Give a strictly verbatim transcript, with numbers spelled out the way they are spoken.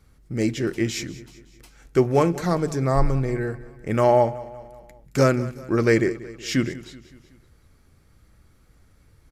Major issue. The one common denominator in all gun-related shootings.